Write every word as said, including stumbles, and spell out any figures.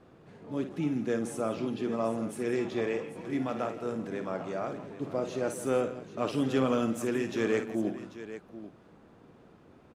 Noi tindem să ajungem la o înțelegere prima dată între maghiari, după aceea să ajungem la înțelegere cu